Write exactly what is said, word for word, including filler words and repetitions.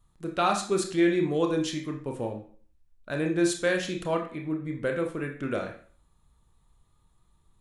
The task was clearly more than she could perform, and in despair she thought it would be better for it to die.